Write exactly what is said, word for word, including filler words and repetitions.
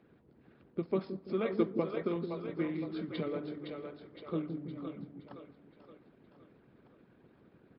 The first, select the fastest way to challenge challenge.